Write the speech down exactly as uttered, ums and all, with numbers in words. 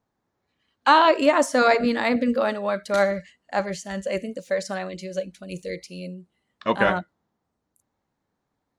Uh yeah, so I mean I've been going to Warped Tour ever since. I think the first one I went to was like twenty thirteen. Okay. Um,